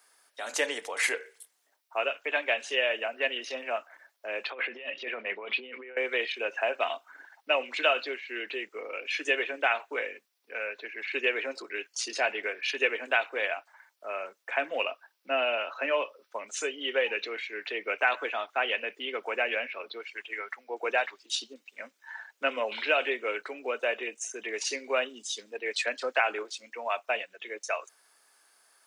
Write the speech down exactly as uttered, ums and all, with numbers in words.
杨建立博士。好的，非常感谢杨建立先生呃，抽时间接受美国之音 V O A 卫视的采访。那我们知道，就是这个世界卫生大会，呃，就是世界卫生组织旗下这个世界卫生大会啊，呃，开幕了。那很有讽刺意味的就是，这个大会上发言的第一个国家元首就是这个中国国家主席习近平。那么我们知道，这个中国在这次这个新冠疫情的这个全球大流行中啊，扮演的这个角色。